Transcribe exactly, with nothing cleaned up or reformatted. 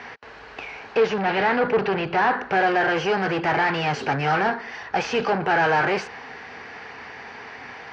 És una gran oportunitat per a la regió mediterrània espanyola, així com per a la resta